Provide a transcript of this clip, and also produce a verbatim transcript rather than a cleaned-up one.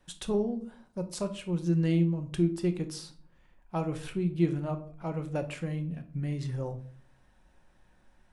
I was told that such was the name on two tickets out of three given up out of that train at Maze Hill.